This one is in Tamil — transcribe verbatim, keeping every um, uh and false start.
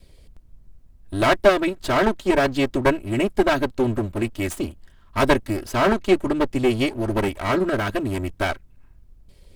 லாட்டாவை சாளுக்கிய ராஜ்யத்துடன் இணைத்ததாக தோன்றும் புலிகேசி அதற்கு சாளுக்கிய குடும்பத்திலேயே ஒருவரை ஆளுநராக நியமித்தார்.